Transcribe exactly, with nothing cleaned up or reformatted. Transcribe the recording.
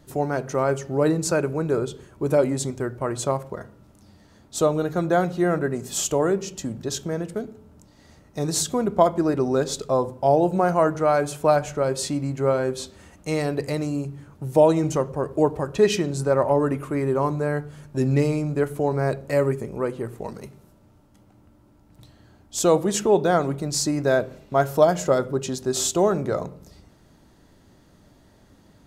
format drives right inside of Windows without using third-party software. So I'm going to come down here underneath Storage to Disk Management, and this is going to populate a list of all of my hard drives, flash drives, C D drives, and any volumes or, par or partitions that are already created on there, the name, their format, everything right here for me. So if we scroll down, we can see that my flash drive, which is this Store and Go,